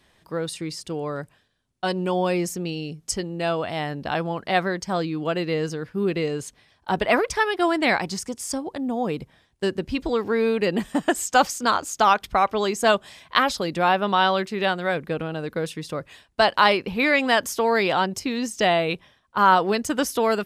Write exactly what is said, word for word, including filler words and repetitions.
grocery store annoys me to no end. I won't ever tell you what it is or who it is. Uh, but every time I go in there, I just get so annoyed. The the people are rude and stuff's not stocked properly. So, Ashley, drive a mile or two down the road, go to another grocery store. But I, hearing that story on Tuesday, uh, went to the store the